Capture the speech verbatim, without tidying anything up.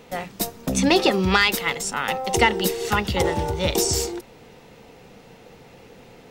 There. To make it my kind of song, it's gotta be funkier than this.